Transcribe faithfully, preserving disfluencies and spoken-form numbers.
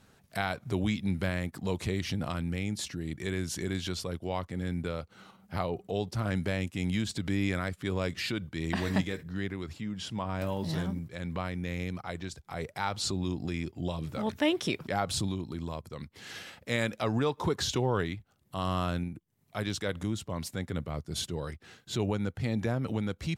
at the Wheaton Bank location on Main Street. It is it is just like walking into how old-time banking used to be, and I feel like should be, when you get greeted with huge smiles yeah. and, and by name. I just, I absolutely love them. Well, thank you. Absolutely love them. And a real quick story on, I just got goosebumps thinking about this story. So when the pandemic, when the P